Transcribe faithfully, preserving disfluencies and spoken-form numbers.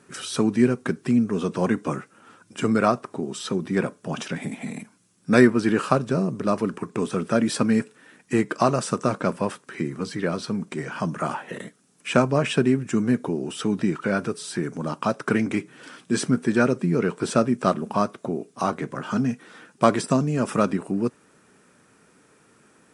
Saudi अरब के तीन रोजा दौरे पर जुमेरात को सऊदी अरब पहुंच रहे हैं। नए वजीर खारजा बिलावल भुट्टो जरदारी समेत एक आला सतह का वफ्द भी वजीर आजम के हमराह है। शहबाज शरीफ जुमे को सऊदी क़यादत से मुलाकात करेंगे, जिसमें तिजारती और इक़्तिसादी ताल्लुकात को आगे बढ़ाने पाकिस्तानी अफरादी क़ुव्वत